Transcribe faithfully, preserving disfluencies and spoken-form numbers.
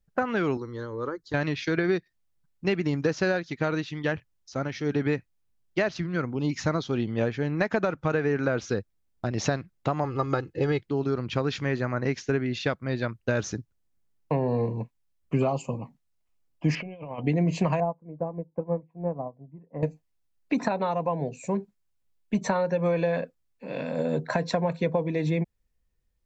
Ben de yoruldum genel olarak. Yani şöyle bir ne bileyim deseler ki kardeşim gel sana şöyle bir gerçi bilmiyorum bunu ilk sana sorayım ya. Şöyle ne kadar para verirlerse hani sen tamam lan ben emekli oluyorum çalışmayacağım hani ekstra bir iş yapmayacağım dersin. Hmm, güzel soru. Düşünüyorum ama benim için hayatımı idame ettirmem için ne lazım? Bir ev, bir tane arabam olsun. Bir tane de böyle e, kaçamak yapabileceğim